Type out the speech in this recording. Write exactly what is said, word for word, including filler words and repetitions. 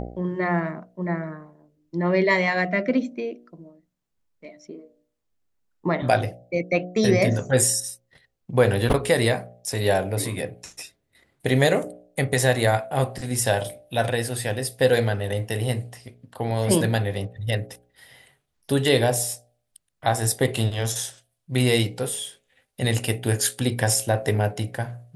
una, una novela de Agatha Christie, como de así, de- bueno, Vale, entiendo. detectives. Pues bueno, yo lo que haría sería lo siguiente. Primero, empezaría a utilizar las redes sociales, pero de manera inteligente. ¿Cómo es de Sí, manera inteligente? Tú llegas, haces pequeños videitos en el que tú explicas la temática